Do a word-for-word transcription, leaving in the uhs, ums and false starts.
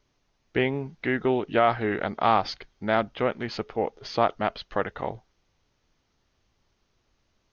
Bing, Google, Yahoo and Ask now jointly support the Sitemaps protocol.